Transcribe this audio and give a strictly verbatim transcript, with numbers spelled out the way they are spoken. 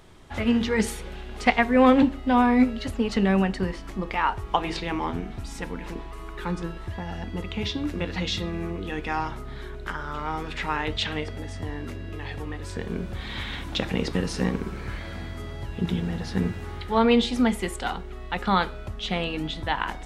Dangerous to everyone? No, you just need to know when to look out. Obviously I'm on several different kinds of uh, medication. Meditation, yoga, um, I've tried Chinese medicine, you know, herbal medicine, Japanese medicine, Indian medicine. Well, I mean, she's my sister. I can't change that.